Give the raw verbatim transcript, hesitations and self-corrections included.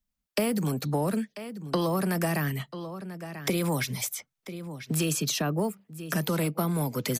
Эдмунд Борн, Лорна Гарана. Тревожность. Десять шагов, которые помогут избавиться